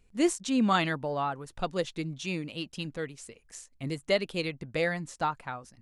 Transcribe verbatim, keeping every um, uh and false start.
This G minor ballade was published in June eighteen thirty-six and is dedicated to Baron Stockhausen.